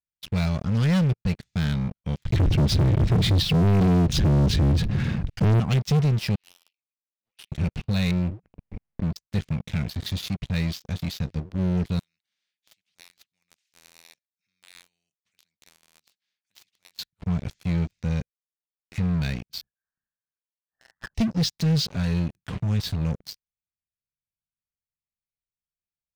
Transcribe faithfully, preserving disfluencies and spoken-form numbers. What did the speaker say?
as well, and I am a big fan of Catherine Tate. I think she's really talented, and I did enjoy her play different characters, because she plays, as you said, the warden, she plays one of the male prison guards, and she plays quite a few of the inmates. I think this does owe quite a lot